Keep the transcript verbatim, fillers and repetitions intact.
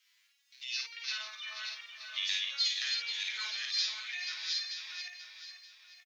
Dix ans plus tard, il finit